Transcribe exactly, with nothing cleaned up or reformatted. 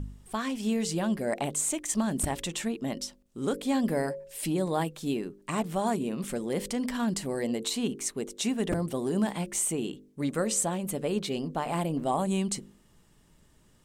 Five years younger at six months after treatment. Look younger, feel like you. Add volume for lift and contour in the cheeks with Juvederm Voluma X C. Reverse signs of aging by adding volume to